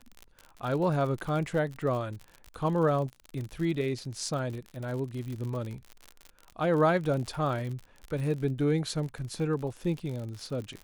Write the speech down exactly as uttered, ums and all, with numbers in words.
I will have a contract drawn. Come around in three days and sign it, and I will give you the money." I arrived on time, but had been doing some considerable thinking on the subject.